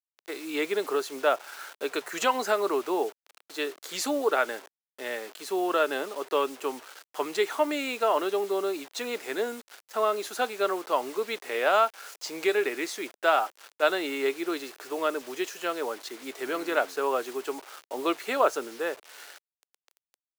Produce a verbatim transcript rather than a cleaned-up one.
얘기는 그렇습니다. 그러니까 규정상으로도 이제 기소라는 예, 기소라는 어떤 좀 범죄 혐의가 어느 정도는 입증이 되는 상황이 수사기관으로부터 언급이 돼야 징계를 내릴 수 있다라는 이 얘기로 이제 그동안은 무죄 추정의 원칙, 이 대명제를 앞세워가지고 좀 언급을 피해 왔었는데